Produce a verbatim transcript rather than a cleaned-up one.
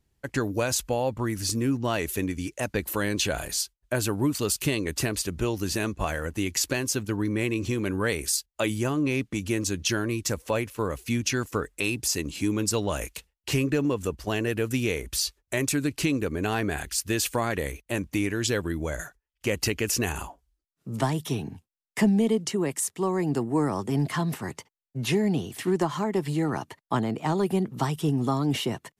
Director Wes Ball breathes new life into the epic franchise. As a ruthless king attempts to build his empire at the expense of the remaining human race, a young ape begins a journey to fight for a future for apes and humans alike. Kingdom of the Planet of the Apes. Enter the kingdom in IMAX this Friday and theaters everywhere. Get tickets now. Viking, committed to exploring the world in comfort. Journey through the heart of Europe on an elegant Viking longship